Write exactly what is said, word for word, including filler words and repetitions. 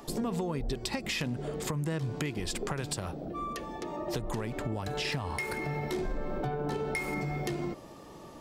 helps them avoid detection from their biggest predator, the great white shark.